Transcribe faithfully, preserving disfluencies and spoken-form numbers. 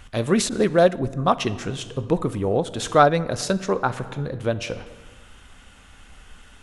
I have recently read with much interest a book of yours describing a Central African adventure.